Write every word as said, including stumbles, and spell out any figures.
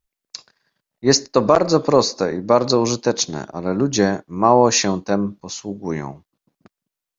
Jest to bardzo proste i bardzo użyteczne, ale ludzie mało się tem posługują